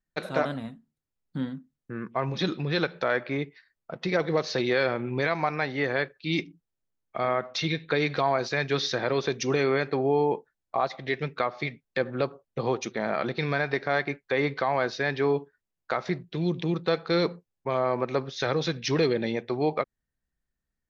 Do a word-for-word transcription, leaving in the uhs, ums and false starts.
लगता साधन है। हम्म। हम्म, और मुझे मुझे लगता है कि ठीक है, आपकी बात सही है। मेरा मानना यह है कि अ, ठीक है, कई गांव ऐसे हैं जो शहरों से जुड़े हुए हैं, तो वो आज की डेट में काफी डेवलप्ड हो चुके हैं। लेकिन मैंने देखा है कि कई गांव ऐसे हैं जो काफी दूर दूर तक अ, मतलब शहरों से जुड़े हुए नहीं है, तो वो